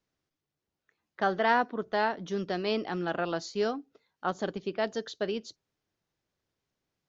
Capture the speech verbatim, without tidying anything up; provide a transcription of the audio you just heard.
Caldrà aportar, juntament amb la relació, els certificats expedits